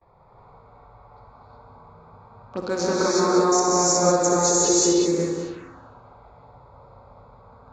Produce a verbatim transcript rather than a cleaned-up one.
Покажи канал двадцать четыре.